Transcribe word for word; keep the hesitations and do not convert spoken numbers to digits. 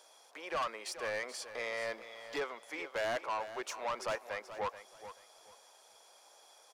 beat on these things and give them feedback on which ones I think work